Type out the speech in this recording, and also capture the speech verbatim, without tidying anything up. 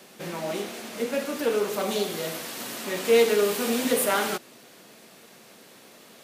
per noi e per tutte le loro famiglie, perché le loro famiglie sanno